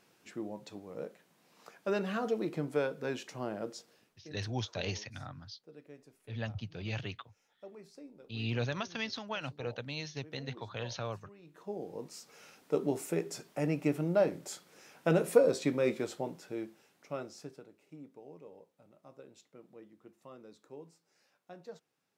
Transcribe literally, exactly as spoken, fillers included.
which we want to work. And then how do we convert those triads? Les gusta ese nada más. Es blanquito y es rico. Y los demás también son buenos, pero también es, depende de escoger el sabor. That will fit any given note. And at first you may just want to try and sit at a keyboard or another instrument where you could find those chords and just